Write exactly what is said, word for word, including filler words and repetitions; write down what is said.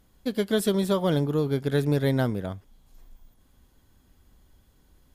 ¿Qué crees? Se me hizo agua el engrudo. ¿Qué crees, mi reina? Mira.